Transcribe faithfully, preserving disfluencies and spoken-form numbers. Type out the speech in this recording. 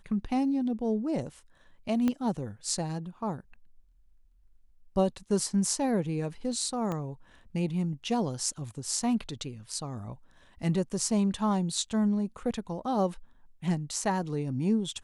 companionable with any other sad heart. But the sincerity of his sorrow made him jealous of the sanctity of sorrow, and at the same time sternly critical of, and sadly amused